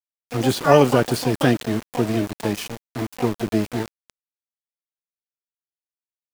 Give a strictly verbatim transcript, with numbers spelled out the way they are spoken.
I'm just all of that to say thank you for the invitation. I'm thrilled to be here.